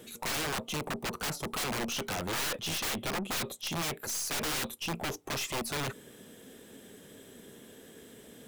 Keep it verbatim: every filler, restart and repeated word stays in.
W kolejnym odcinku podcastu Kangon przy kawie. Dzisiaj drugi odcinek z serii odcinków poświęconych